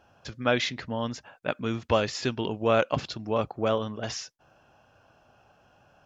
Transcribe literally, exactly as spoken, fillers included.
of motion commands that move by a symbol or word often work well unless